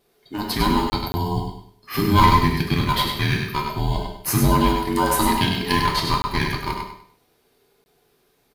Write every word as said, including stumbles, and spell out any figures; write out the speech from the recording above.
夏山がこう、ふんわり出てくる場所で、こう、都合によって直さなきゃいけない場所だってとか、